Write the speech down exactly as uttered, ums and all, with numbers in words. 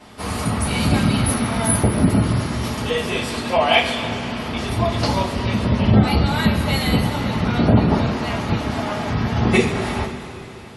This is car action. He's just running for over the I know, I understand that it's coming.